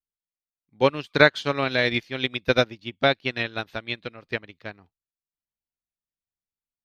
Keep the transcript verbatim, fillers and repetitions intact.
Bonus track solo en la edición limitada Digipack y en el lanzamiento norteamericano.